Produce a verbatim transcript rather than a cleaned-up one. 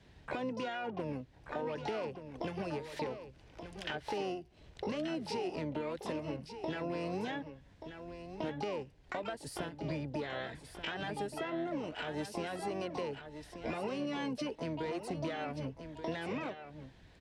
Kon biara do owo de ne ho ye feel. Afi nenye je embroten ho na wenya no de oba sesa bibiara. Anase sam no mu azesiaze nye de. Ma wenya nje embrate biara ho. Na ma